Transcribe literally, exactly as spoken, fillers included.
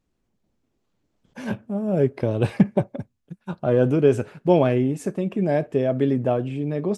Ai, cara. Aí é dureza. Bom, aí você tem que, né, ter habilidade de negociar.